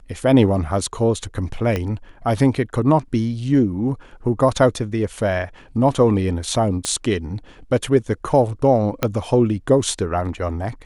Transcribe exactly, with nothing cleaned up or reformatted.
If anyone has cause to complain, I think it could not be you who got out of the affair not only in a sound skin, but with the cordon of the Holy Ghost around your neck.